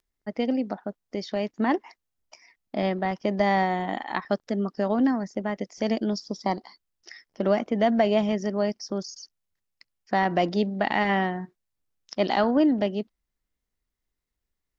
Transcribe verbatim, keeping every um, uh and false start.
هتغلي بحط شوية ملح. آه، بعد كده احط المكرونة واسيبها تتسلق نص سلقة. في الوقت ده بجهز الوايت صوص. فبجيب بقى الاول بجيب